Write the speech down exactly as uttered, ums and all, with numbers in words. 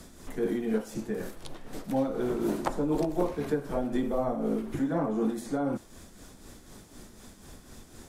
universitaire. Moi, euh, ça nous renvoie peut-être à un débat euh, plus large. L'islam